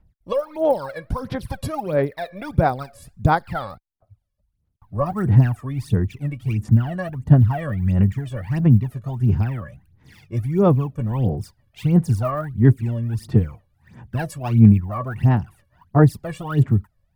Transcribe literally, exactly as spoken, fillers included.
Learn more and purchase the two-way at new balance dot com. Robert Half research indicates nine out of ten hiring managers are having difficulty hiring. If you have open roles, chances are you're feeling this too. That's why you need Robert Half. Our specialized recruitment